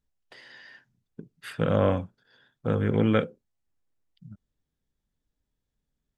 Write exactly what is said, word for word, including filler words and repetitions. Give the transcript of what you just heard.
ف- اه فبيقول لك